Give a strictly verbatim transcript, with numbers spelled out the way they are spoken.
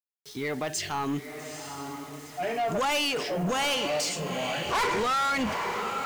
Earbuds hum. Wait, wait! Learn!